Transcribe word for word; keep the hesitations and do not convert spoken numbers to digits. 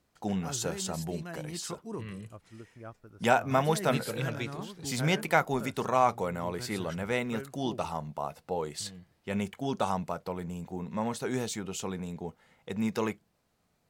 kunnossa jossain bunkkerissa. Mm. Ja mä muistan, ihan siis miettikää kuin vitun raakoinen oli silloin. Ne vei niiltä kultahampaat pois. Mm. Ja niitä kultahampaat oli niin kuin, mä muistan yhdessä jutussa oli niin kuin, että niitä oli